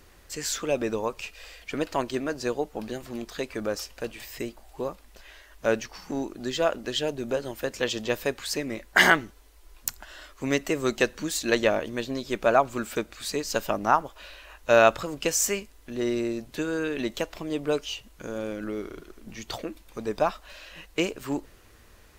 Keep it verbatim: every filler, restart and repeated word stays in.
c'est sous la bedrock. Je vais mettre en game mode zéro pour bien vous montrer que bah c'est pas du fake ou quoi. Euh, du coup déjà déjà de base en fait là j'ai déjà fait pousser, mais vous mettez vos quatre pouces, là il y a, imaginez qu'il n'y ait pas l'arbre, vous le faites pousser, ça fait un arbre. Euh, après vous cassez les deux les quatre premiers blocs euh, le, du tronc au départ, et vous